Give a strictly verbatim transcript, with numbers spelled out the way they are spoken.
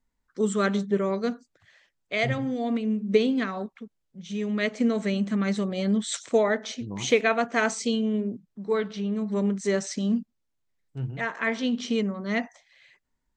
usuário de droga. Era um homem bem alto, de um metro e noventa mais ou menos, forte, Nossa. chegava a estar assim, gordinho, vamos dizer assim, Uhum. argentino, né?